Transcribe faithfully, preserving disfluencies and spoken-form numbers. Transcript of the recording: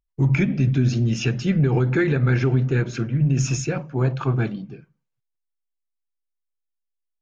Aucune des deux initiatives ne recueille la majorité absolue nécessaire pour être valide.